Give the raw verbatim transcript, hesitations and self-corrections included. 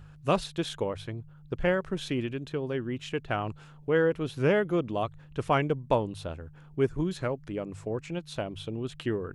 Thus discoursing, the pair proceeded until they reached a town where it was their good luck to find a bone setter, with whose help the unfortunate Samson was cured.